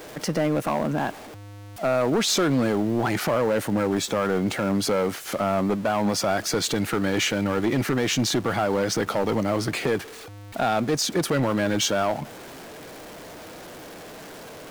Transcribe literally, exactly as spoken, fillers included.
today with all of that? Uh, we're certainly way far away from where we started in terms of um, the boundless access to information, or the information superhighway, as they called it when I was a kid. Um, it's, it's way more managed now.